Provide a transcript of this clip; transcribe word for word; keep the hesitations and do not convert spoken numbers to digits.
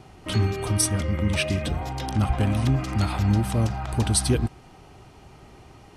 Konzerten in die Städte. Nach Berlin, nach Hannover protestierten